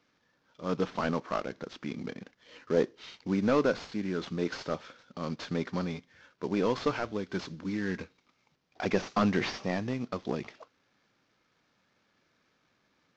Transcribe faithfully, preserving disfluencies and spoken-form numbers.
uh, the final product that's being made, right? We know that studios make stuff um, to make money, but we also have like this weird, I guess, understanding of like